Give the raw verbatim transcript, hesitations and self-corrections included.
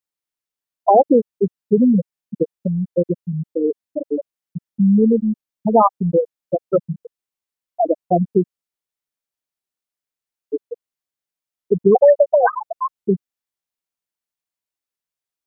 All this is getting us to the same everything for community head often is represented by the country. The door of the